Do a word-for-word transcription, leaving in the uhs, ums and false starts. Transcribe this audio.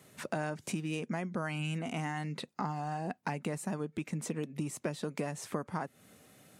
of T V Ate My Brain, and uh, I guess I would be considered the special guest for Pod